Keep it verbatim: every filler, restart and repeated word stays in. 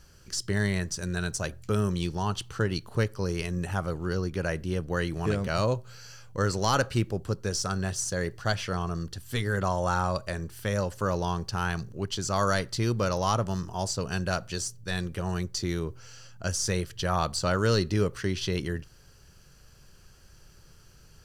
experience, and then it's like, boom, you launch pretty quickly and have a really good idea of where you want to yeah. go. Whereas a lot of people put this unnecessary pressure on them to figure it all out and fail for a long time, which is all right too. But a lot of them also end up just then going to a safe job. So I really do appreciate your